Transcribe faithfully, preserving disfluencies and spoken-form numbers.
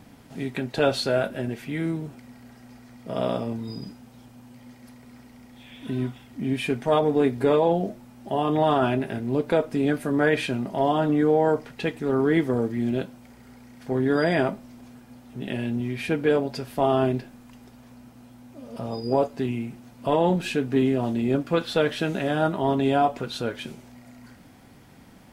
you can test that, and if you um, you you should probably go online and look up the information on your particular reverb unit for your amp, and you should be able to find uh, what the ohms should be on the input section and on the output section.